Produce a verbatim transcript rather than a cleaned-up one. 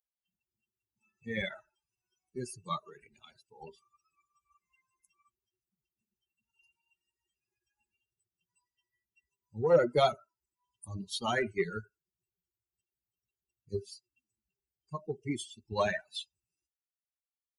There. It's about ready now, I suppose. And what I've got on the side here is a couple pieces of glass.